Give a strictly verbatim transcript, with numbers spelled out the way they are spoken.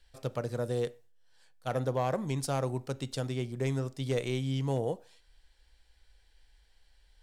நடத்தப்படுகிறது. கடந்த வாரம் மின்சார உற்பத்தி சந்தையை இடைநிறுத்திய ஏஇமோ